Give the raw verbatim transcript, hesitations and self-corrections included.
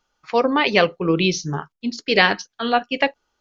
forma i el colorisme, inspirats en l'arquitectura.